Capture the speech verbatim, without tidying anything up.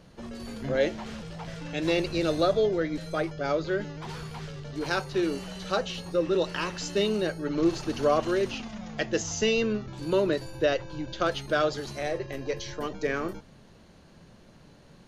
right? And then in a level where you fight Bowser, you have to touch the little axe thing that removes the drawbridge at the same moment that you touch Bowser's head and get shrunk down.